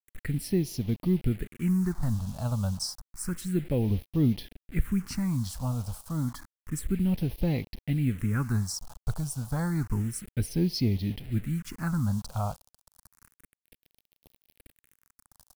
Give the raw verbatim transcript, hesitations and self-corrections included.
consists of a group of independent elements, such as a bowl of fruit. If we changed one of the fruit, this would not affect any of the others, because the variables associated with each element are